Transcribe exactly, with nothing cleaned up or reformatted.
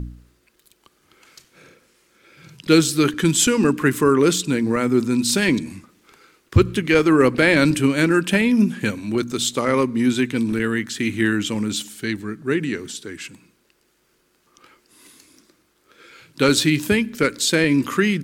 Does the consumer prefer listening rather than sing? Put together a band to entertain him with the style of music and lyrics he hears on his favorite radio station. Does he think that saying creeds